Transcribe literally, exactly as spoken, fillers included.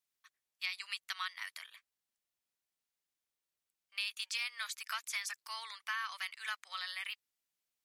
jäi jumittamaan näytölle. Neiti Jen nosti katseensa koulun pääoven yläpuolelle rip...